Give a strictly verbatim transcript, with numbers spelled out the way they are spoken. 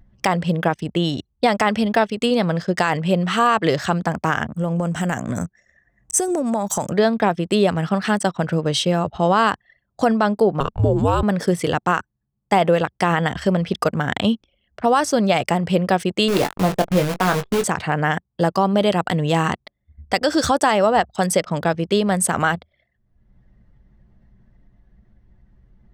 การเพ้นกราฟฟิตี้อย่างการเพ้นกราฟฟิตี้เนี่ยมันคือการเพ้นภาพหรือคำต่างๆลงบนผนังเนอะซึ่งมุมมองของเรื่องกราฟฟิตี้อ่ะมันค่อนข้างจะ controversial เพราะว่าคนบางกลุ่มอ่ะมองว่ามันคือศิลปะแต่โดยหลักการอ่ะคือมันผิดกฎหมายเพราะว่าส่วนใหญ่การเพ้นกราฟฟิตี้อ่ะมันจะเพ้นตามที่สาธารณะแล้วก็ไม่ได้รับอนุญาตแต่ก็คือเข้าใจว่าแบบคอนเซ็ปต์ของกราฟฟิตี้มันสามารถ